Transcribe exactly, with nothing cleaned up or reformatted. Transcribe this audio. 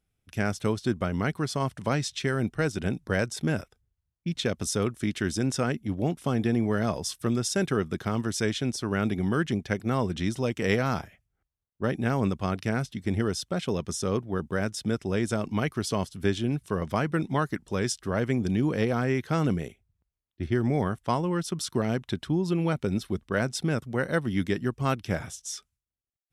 Cast hosted by Microsoft Vice Chair and President Brad Smith. Each episode features insight you won't find anywhere else from the center of the conversation surrounding emerging technologies like A I. Right now in the podcast, you can hear a special episode where Brad Smith lays out Microsoft's vision for a vibrant marketplace driving the new A I economy. To hear more, follow or subscribe to Tools and Weapons with Brad Smith wherever you get your podcasts.